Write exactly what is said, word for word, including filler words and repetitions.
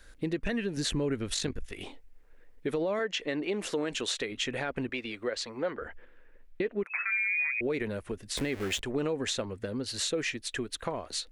Independent of this motive of sympathy, if a large and influential state should happen to be the aggressing member, it would weight enough with its neighbors to win over some of them as associates to its cause.